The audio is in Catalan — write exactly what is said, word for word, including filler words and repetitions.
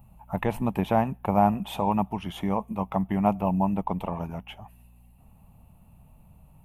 Aquest mateix any quedà en segona posició del Campionat del món de contrarellotge.